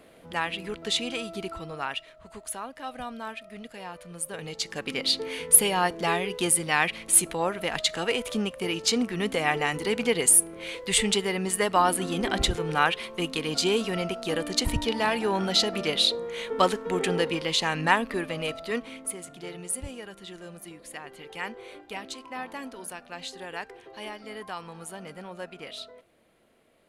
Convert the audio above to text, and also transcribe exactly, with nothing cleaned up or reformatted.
Yurt dışı ile ilgili konular, hukuksal kavramlar günlük hayatımızda öne çıkabilir. Seyahatler, geziler, spor ve açık hava etkinlikleri için günü değerlendirebiliriz. Düşüncelerimizde bazı yeni açılımlar ve geleceğe yönelik yaratıcı fikirler yoğunlaşabilir. Balık burcunda birleşen Merkür ve Neptün, sezgilerimizi ve yaratıcılığımızı yükseltirken, gerçeklerden de uzaklaştırarak hayallere dalmamıza neden olabilir.